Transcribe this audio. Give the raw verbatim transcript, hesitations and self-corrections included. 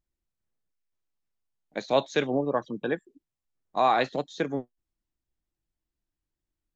عايز تحط سيرفو موتور عشان تلف. اه عايز تحط سيرفو